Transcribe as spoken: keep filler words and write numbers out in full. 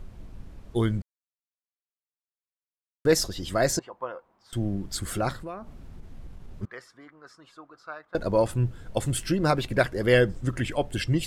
Und wässrig. Ich weiß nicht, ob er zu, zu flach war und deswegen es nicht so gezeigt hat, aber auf dem, auf dem Stream habe ich gedacht, er wäre wirklich optisch nicht